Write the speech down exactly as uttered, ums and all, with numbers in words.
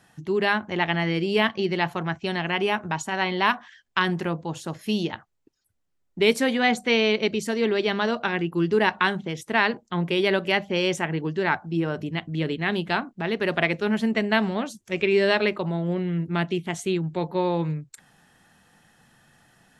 cultura, de la ganadería y de la formación agraria basada en la antroposofía. De hecho, yo a este episodio lo he llamado agricultura ancestral, aunque ella lo que hace es agricultura biodina- biodinámica, ¿vale? Pero para que todos nos entendamos, he querido darle como un matiz así un poco